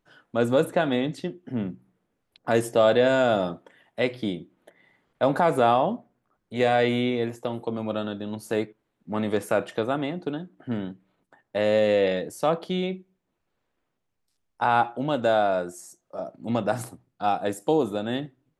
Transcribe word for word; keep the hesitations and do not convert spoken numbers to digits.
Mas basicamente, a história é que é um casal, e aí eles estão comemorando ali, não sei, um aniversário de casamento, né? É, só que a, uma das, a- uma das, a, a esposa, né?